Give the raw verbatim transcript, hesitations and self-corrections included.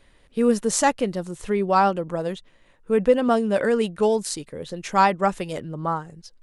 He was the second of the three Wilder brothers, who had been among the early gold-seekers and tried roughing it in the mines.